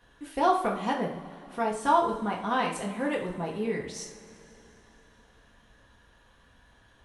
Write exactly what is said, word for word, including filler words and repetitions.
You fell from heaven, for I saw it with my eyes and heard it with my ears.